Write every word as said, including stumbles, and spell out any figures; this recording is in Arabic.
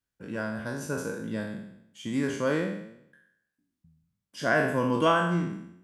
يعني حاسسها يعني شديدة شوية. مش عارف هو الموضوع عندي